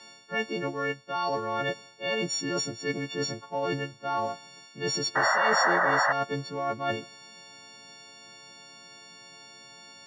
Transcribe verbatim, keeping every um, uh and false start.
Typing the word Valor on it, adding seals and signatures and calling it Valor. This is precisely what has happened to our buddy.